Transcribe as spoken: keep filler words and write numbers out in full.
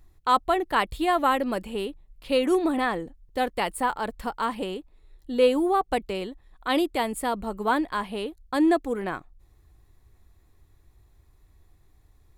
आपण काठियावाडमध्ये खेडू म्हणाल तर त्याचा अर्थ आहे लेऊआ पटेल आणि त्यांचा भगवान आहे अन्नपूर्णा.